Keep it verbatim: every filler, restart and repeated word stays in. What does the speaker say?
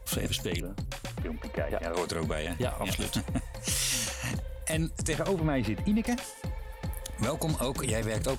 Even spelen. Filmpje kijken. Ja, ja, dat hoort er ook bij, hè? Ja, absoluut. Ja. En tegenover mij zit Ineke. Welkom ook. Jij werkt ook